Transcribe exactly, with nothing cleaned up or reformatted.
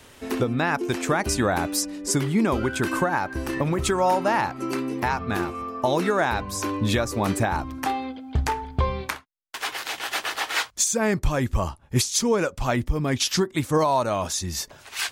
The map that tracks your apps so you know which are crap and which are all that. App Map. All your apps, just one tap. Sandpaper. It's toilet paper made strictly for hard asses.